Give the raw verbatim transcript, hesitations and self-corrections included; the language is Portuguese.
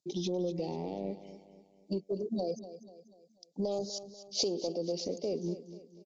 de um lugar e tudo mais. Nossa, sim, com toda certeza.